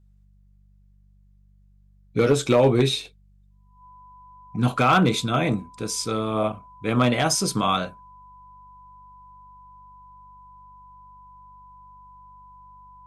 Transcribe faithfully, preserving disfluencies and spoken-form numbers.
Ja, das glaube ich. Noch gar nicht, nein. Das äh, wäre mein erstes Mal.